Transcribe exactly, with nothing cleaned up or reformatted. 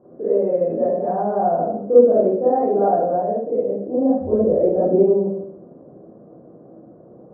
eh, de acá, súper rica, y la verdad es que es una joya. Y también